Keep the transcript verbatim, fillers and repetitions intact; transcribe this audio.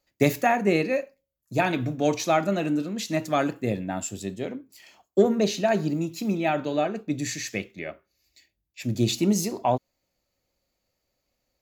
Defter değeri, yani bu borçlardan arındırılmış net varlık değerinden söz ediyorum, on beş ila yirmi iki milyar dolarlık bir düşüş bekliyor. Şimdi geçtiğimiz yıl